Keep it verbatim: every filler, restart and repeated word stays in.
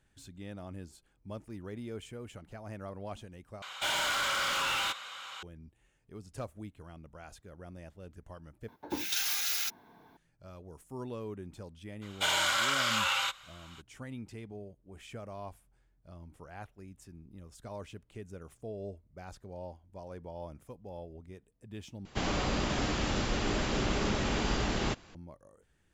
Again on his monthly radio show, Sean Callahan, Robin Washington, A Cloud. And it was a tough week around Nebraska, around the athletic department. Uh, were furloughed until January first. Um, the training table was shut off um, for athletes, and you know, scholarship kids that are full basketball, volleyball, and football will get additional. Um,